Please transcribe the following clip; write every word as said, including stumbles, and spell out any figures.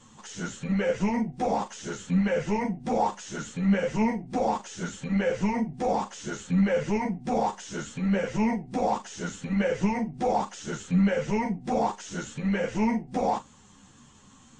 boxes, metal boxes, metal boxes, metal boxes, metal boxes, metal boxes, metal boxes, metal boxes, metal boxes, metal boxes.